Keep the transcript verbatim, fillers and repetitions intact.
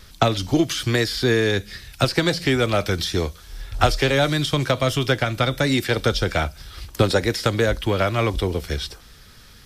als grups més... Eh, els que més criden l'atenció, els que realment són capaços de cantar-te i fer-te aixecar. Doncs aquests també actuaran a l'Oktoberfest.